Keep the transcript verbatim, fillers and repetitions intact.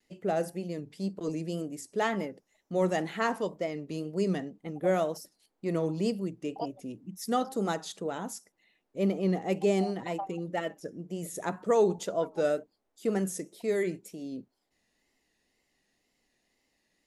plus billion people living in this planet, more than half of them being women and girls, you know, live with dignity. It's not too much to ask. And, and again, I think that this approach of the human security